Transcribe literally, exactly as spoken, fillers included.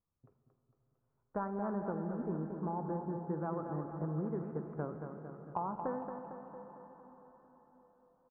Diane is a leading small business development and leadership coach, author,